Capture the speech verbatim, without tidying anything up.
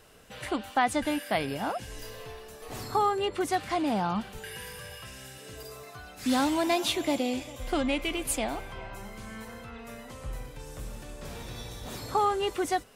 푹 빠져들걸요? 호응이 부족하네요. 영원한 휴가를 보내드리죠. 호응이 부족...